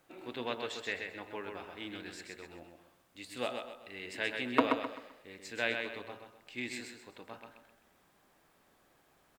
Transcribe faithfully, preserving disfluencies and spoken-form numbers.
言葉として残ればいいのですけども、実は、えー、最近では、えー、辛い言葉、傷つく言葉、